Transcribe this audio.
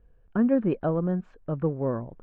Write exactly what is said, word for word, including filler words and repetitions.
Under the Elements of the World.